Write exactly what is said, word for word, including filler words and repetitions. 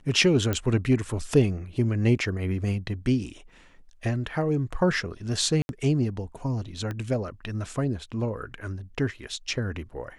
It shows us what a beautiful thing human nature may be made to be, and how impartially the same amiable qualities are developed in the finest lord and the dirtiest charity boy.